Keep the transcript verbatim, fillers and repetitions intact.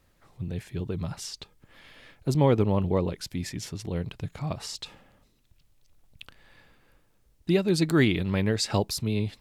when they feel they must, as more than one warlike species has learned to their cost. The others agree, and my nurse helps me